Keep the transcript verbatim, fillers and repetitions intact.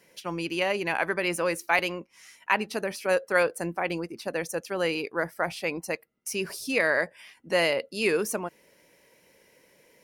social media. You know, everybody's always fighting at each other's throats and fighting with each other. So it's really refreshing to to hear that you, someone